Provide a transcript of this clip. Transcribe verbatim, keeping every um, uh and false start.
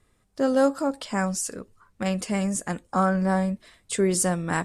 The local council maintains an online tourism map.